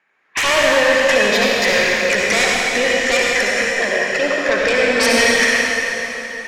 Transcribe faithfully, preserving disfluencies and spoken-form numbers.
Conjecture is that this set consists of two forbidden minutes.